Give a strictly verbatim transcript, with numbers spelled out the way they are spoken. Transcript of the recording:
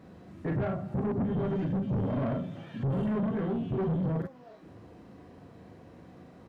এটা পুরোপুরিভাবে নিষিদ্ধ, আবার ধর্মীয়ভাবেও পুরোপুরিভাবে